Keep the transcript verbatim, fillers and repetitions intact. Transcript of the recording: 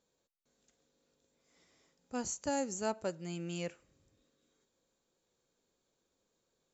поставь западный мир